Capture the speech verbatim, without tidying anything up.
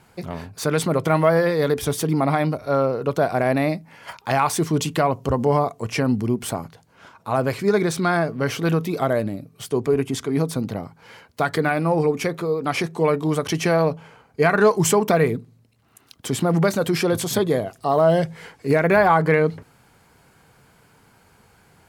No. Sedli jsme do tramvaje, jeli přes celý Mannheim uh, do té arény a já si furt říkal, pro boha, o čem budu psát. Ale ve chvíli, kdy jsme vešli do té arény, vstoupili do tiskového centra, tak najednou hlouček našich kolegů zakřičel, Jardo, už jsou tady. Což jsme vůbec netušili, co se děje. Ale Jarda Jágr